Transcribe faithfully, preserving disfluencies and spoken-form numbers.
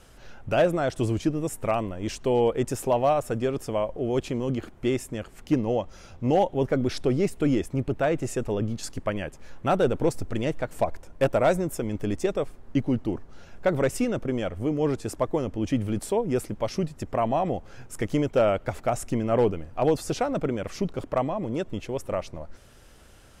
Да, я знаю, что звучит это странно, и что эти слова содержатся в очень многих песнях, в кино, но вот как бы что есть, то есть, не пытайтесь это логически понять. Надо это просто принять как факт. Это разница менталитетов и культур. Как в России, например, вы можете спокойно получить в лицо, если пошутите про маму с какими-то кавказскими народами. А вот в США, например, в шутках про маму нет ничего страшного.